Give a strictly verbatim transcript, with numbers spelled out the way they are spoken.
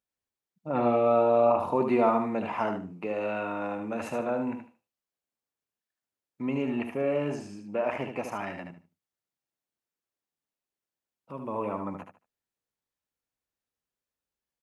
آه خد يا عم الحاج، آه مثلا مين اللي فاز بآخر كأس عالم؟ طب اهو يا عم انت.